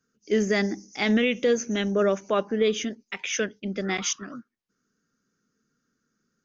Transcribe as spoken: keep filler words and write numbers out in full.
is an Emeritus Member of Population Action International.